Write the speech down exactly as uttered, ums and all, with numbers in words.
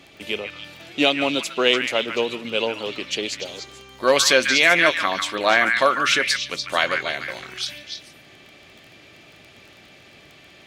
You get a young one that's brave and try to go to the middle, he'll get chased out. Gross says the annual counts rely on partnerships with private landowners.